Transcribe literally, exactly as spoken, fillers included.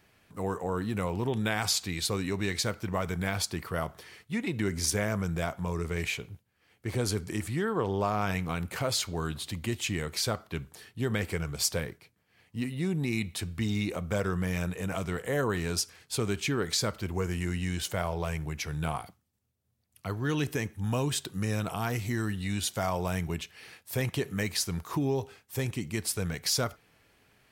or, or, you know, a little nasty so that you'll be accepted by the nasty crowd. You need to examine that motivation. Because if, if you're relying on cuss words to get you accepted, you're making a mistake. You, you need to be a better man in other areas so that you're accepted whether you use foul language or not. I really think most men I hear use foul language think it makes them cool, think it gets them accepted.